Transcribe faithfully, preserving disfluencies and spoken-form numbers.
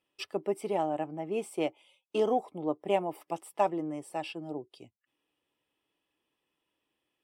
Девушка потеряла равновесие и рухнула прямо в подставленные Сашины руки.